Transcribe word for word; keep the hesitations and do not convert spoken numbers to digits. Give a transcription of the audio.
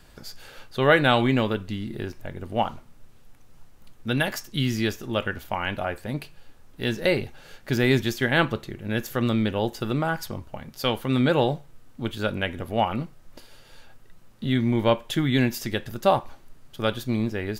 So right now we know that D is negative one. The next easiest letter to find, I think, is A, because A is just your amplitude, and it's from the middle to the maximum point. So from the middle, which is at negative one, you move up two units to get to the top. So that just means A is